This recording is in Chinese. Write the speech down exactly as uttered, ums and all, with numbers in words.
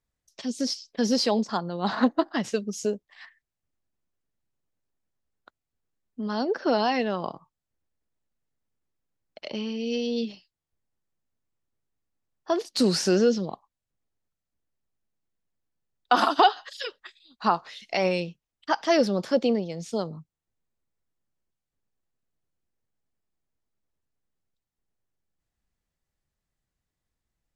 它是它是凶残的吗？还是不是？蛮可爱的哦。诶，它的主食是什么？好，诶，它它有什么特定的颜色吗？